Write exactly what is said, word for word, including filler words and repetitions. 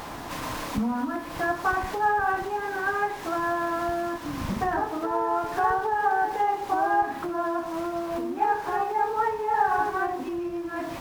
Мамочка пошла, не нашла, заплакала, ты пошла, якая моя